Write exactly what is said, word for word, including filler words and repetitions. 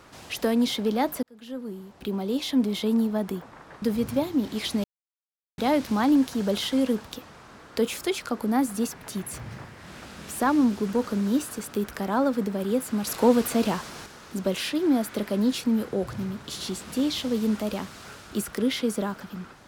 что они шевелятся как живые при малейшем движении воды. До ветвями их шныряют маленькие и большие рыбки, точь-в-точь, как у нас здесь птицы. В самом глубоком месте стоит коралловый дворец морского царя с большими остроконечными окнами из чистейшего янтаря и с крышей из раковин.